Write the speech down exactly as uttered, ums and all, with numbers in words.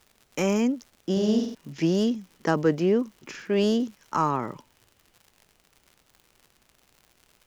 and E V W three R.